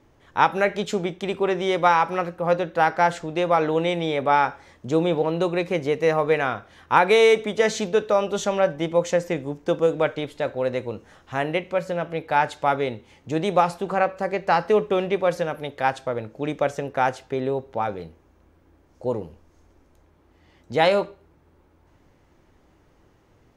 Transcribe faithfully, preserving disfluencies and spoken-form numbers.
আপনার কিছু বিক্রি করে দিয়ে বা আপনার হয়তো টাকা সুদে বা লোনে নিয়ে বা জমি বন্ধক রেখে যেতে হবে না। আগে এই পিচার সিদ্ধ তন্ত্র সম্রাট দীপক শাস্ত্রীর গুপ্ত প্রয়োগ বা টিপসটা করে দেখুন, হান্ড্রেড পার্সেন্ট আপনি কাজ পাবেন। যদি বাস্তু খারাপ থাকে তাতেও টোয়েন্টি পার্সেন্ট আপনি কাজ পাবেন, কুড়ি পার্সেন্ট কাজ পেলেও পাবেন, করুন। যাই হোক,